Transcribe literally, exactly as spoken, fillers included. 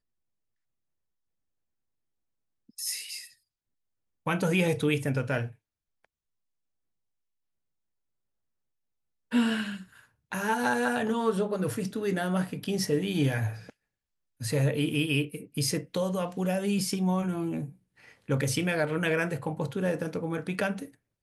Sí. ¿Cuántos días estuviste en total? Ah, no, yo cuando fui estuve nada más que quince días. O sea, y, y- y- hice todo apuradísimo. No- Lo que sí me agarró una gran descompostura de tanto comer picante.